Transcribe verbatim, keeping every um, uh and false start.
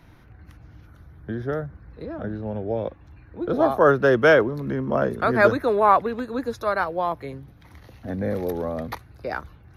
Are you sure? Yeah. I just want to walk. It's our first day back. We might. Okay, we can walk. We, we we can start out walking. And then we'll run. Yeah.